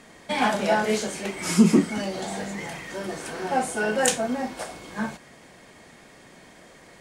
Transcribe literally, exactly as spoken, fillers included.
Hát, ja, és az liegt. Was soll das? Was?